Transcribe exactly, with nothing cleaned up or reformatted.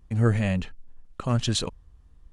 in her hand, conscious of